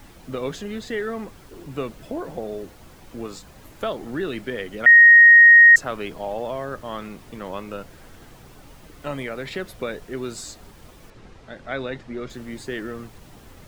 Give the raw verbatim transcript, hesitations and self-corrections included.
The Ocean View stateroom, the porthole was felt really big, and that's how they all are on you know on the on the other ships. But it was I, I liked the Ocean View stateroom.